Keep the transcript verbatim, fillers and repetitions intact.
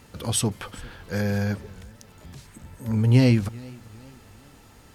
osób mniej